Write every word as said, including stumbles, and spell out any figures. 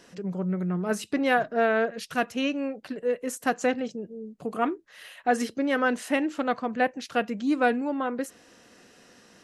im Grunde genommen. Also ich bin ja, äh, Strategen äh, ist tatsächlich ein Programm. Also ich bin ja mal ein Fan von einer kompletten Strategie, weil nur mal ein bisschen